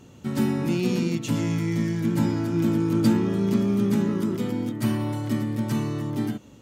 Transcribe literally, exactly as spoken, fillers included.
need you.